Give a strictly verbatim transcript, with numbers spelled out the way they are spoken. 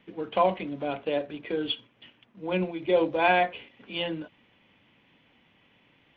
we're talking about that, because when we go back in